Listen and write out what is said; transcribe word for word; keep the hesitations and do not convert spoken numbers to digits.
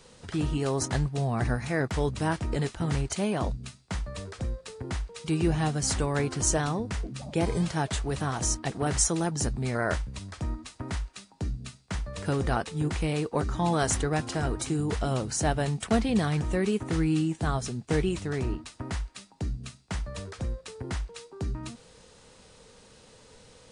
P heels and wore her hair pulled back in a ponytail. Do you have a story to sell? Get in touch with us at webcelebs at mirror dot co dot U K or call us direct oh two oh seven, two nine three three thousand thirty-three.